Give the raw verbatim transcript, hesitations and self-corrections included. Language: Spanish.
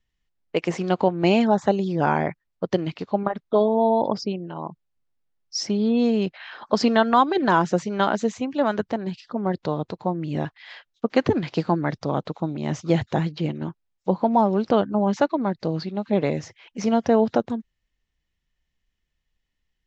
de que si no comes vas a ligar, o tenés que comer todo, o si no. Sí, o si no, no amenazas, sino es simplemente tenés que comer toda tu comida. ¿Por qué tenés que comer toda tu comida si ya estás lleno? Vos como adulto no vas a comer todo si no querés. Y si no te gusta,